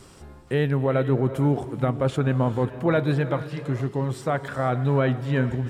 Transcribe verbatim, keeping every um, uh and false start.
Et nous voilà de retour dans Passionnément Vote pour la deuxième partie que je consacre à No I D, un groupe